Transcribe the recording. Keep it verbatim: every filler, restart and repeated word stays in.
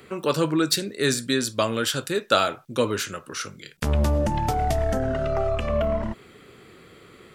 কথা বলেছেন এসবিএস বাংলার সাথে তার গবেষণা প্রসঙ্গে।